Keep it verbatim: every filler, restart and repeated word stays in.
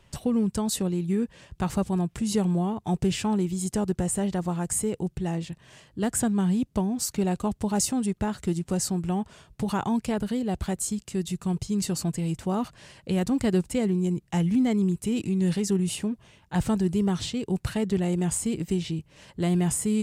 trop longtemps sur les lieux, parfois pendant plusieurs mois, empêchant les visiteurs de passage d'avoir accès aux plages. Lac-Sainte-Marie pense que la corporation du parc du Poisson Blanc pourra encadrer la pratique du camping sur son territoire et a donc adopté à l'unanimité une résolution afin de démarcher auprès de la M R C V G. La M R C